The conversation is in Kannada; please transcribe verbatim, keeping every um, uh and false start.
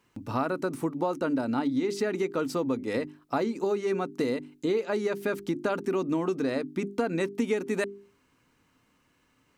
ಭಾರತದ್ ಫುಟ್ಬಾಲ್ ತಂಡನ ಏಷ್ಯಾಡ್ಗೆ ಕಳ್ಸೋ ಬಗ್ಗೆ ಐ ಒ ಎ ಮತ್ತೆ ಎ ಐ ಎಫ್ ಎಫ್ ಕಿತ್ತಾಡ್ತಿರೋದ್ ನೋಡುದ್ರೆ ಪಿತ್ತ ನೆತ್ತಿಗೇರ್ತಿದೆ.